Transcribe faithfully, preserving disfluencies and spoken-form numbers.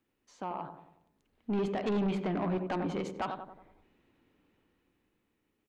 saa niistä ihmisten ohittamisista